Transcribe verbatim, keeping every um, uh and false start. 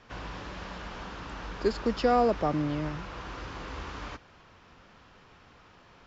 ты скучала по мне